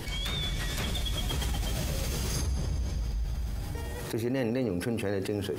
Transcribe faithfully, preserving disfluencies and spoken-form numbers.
这些练练咏春拳的精髓，